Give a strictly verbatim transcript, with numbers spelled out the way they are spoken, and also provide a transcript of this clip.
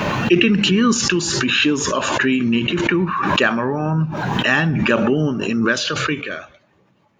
It includes two species of tree native to Cameroon and Gabon in West Africa.